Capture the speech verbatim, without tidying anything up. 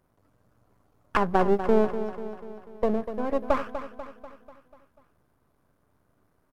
اولی گفت به مقدار ده.